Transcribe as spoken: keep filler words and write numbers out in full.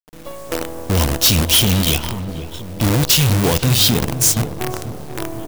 望尽天涯，不见我的影子。